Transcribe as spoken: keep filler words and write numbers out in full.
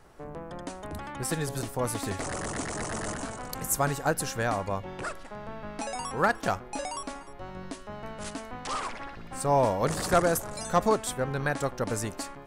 Wir sind jetzt ein bisschen vorsichtig. Ist zwar nicht allzu schwer, aber... Ratcha! So, und ich glaube, er ist kaputt. Wir haben den Mad Doctor besiegt.